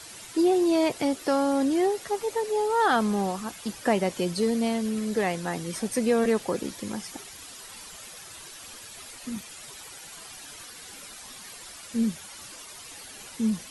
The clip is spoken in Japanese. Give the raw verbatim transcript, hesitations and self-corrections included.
いえいえ、えっと、ニューカレドニアはもう一回だけじゅうねんぐらい前に卒業旅行で行きました。うん。うん。うん。